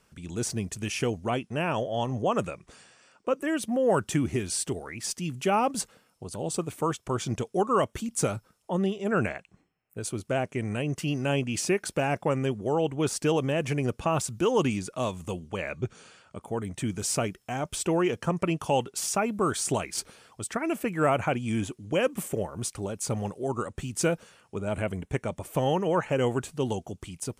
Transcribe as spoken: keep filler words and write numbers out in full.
Be listening to this show right now on one of them. But there's more to his story. Steve Jobs was also the first person to order a pizza on the internet. This was back in nineteen ninety-six, back when the world was still imagining the possibilities of the web. According to the site App Story, a company called CyberSlice was trying to figure out how to use web forms to let someone order a pizza without having to pick up a phone or head over to the local pizza